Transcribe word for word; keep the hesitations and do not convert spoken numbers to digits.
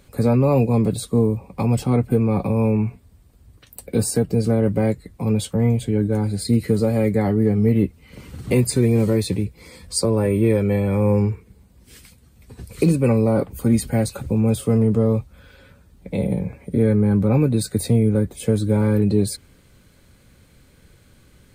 Cause I know I'm going back to school. I'm gonna try to put my um acceptance letter back on the screen so you guys can see, cause I had got readmitted into the university. So like, yeah, man, um, it has been a lot for these past couple months for me, bro. And yeah, man, but I'm gonna just continue like to trust God and just